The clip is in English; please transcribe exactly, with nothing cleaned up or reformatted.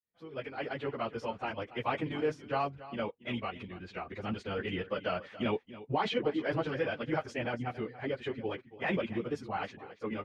Like, and I, I joke about this all the time. Like, if I can do this job, you know, anybody can do this job because I'm just another idiot. But uh, you know, why should? But as much as I say that, like, you have to stand out. You have to. You have to show people like, yeah, anybody can do it. But this is why I should do it. So you know.